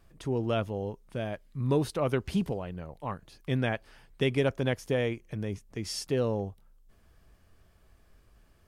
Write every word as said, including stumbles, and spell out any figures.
to a level that most other people I know aren't, in that they get up the next day and they, they still